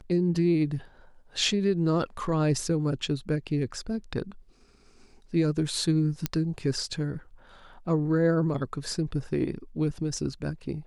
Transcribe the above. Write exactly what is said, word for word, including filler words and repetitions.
Indeed, she did not cry so much as Becky expected. The other soothed and kissed her, a rare mark of sympathy with Missus Becky.